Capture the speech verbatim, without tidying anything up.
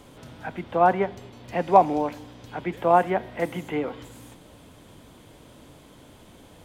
A vitória é do amor, a vitória é de Deus.